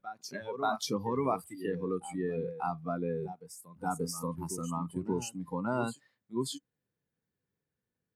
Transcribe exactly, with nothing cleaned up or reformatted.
بچه ها رو وقتی که حالا توی اول دبستان حسن منفی رشد میکنن میگفت